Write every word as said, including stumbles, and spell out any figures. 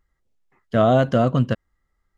Te voy a, te voy a contar.